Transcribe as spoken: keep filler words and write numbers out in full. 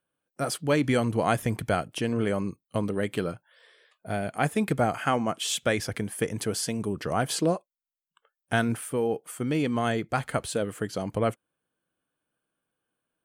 that's way beyond what I think about generally on, on the regular. Uh, I think about how much space I can fit into a single drive slot. And for, for me, in my backup server, for example, I've